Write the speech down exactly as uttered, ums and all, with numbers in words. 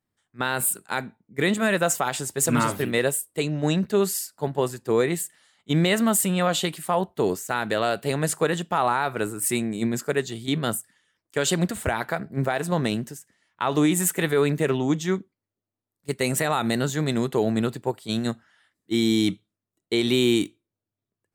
Mas a grande maioria das faixas, especialmente Nave. as primeiras, tem muitos compositores. E mesmo assim, eu achei que faltou, sabe? Ela tem uma escolha de palavras, assim, e uma escolha de rimas que eu achei muito fraca em vários momentos. A Luísa escreveu o interlúdio, que tem, sei lá, menos de um minuto ou um minuto e pouquinho. E ele